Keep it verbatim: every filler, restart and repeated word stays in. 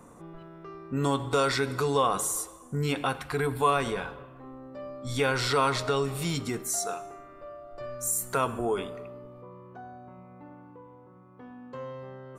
Но даже глаз не открывая, я жаждал видеться с тобой.